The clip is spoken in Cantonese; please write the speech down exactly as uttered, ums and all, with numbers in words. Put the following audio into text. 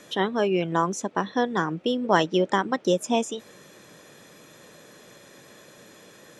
想去元朗十八鄉南邊圍要搭乜嘢車先